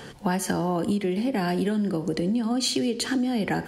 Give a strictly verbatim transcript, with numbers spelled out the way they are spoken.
와서 일을 해라 이런 거거든요. 시위에 참여해라.